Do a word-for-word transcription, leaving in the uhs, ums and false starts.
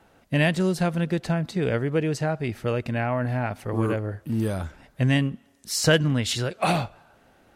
And Angela was having a good time too. Everybody was happy for like an hour and a half or whatever. Yeah. And then suddenly she's like, oh,